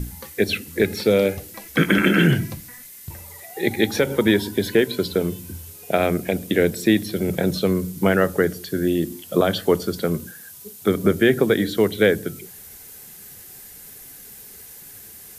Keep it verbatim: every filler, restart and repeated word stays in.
it's it's uh, except for the escape system, um, and you know, its seats and, and some minor upgrades to the life support system. The the vehicle that you saw today, the